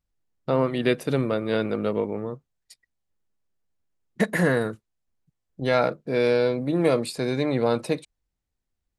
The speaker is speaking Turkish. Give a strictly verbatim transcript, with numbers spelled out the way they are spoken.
Tamam, iletirim ben ya annemle babama. Ya e, bilmiyorum işte dediğim gibi hani tek